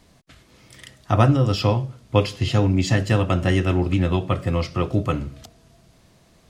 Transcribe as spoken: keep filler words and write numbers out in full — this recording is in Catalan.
A banda d'açò, pots deixar un missatge a la pantalla de l'ordinador perquè no es preocupen.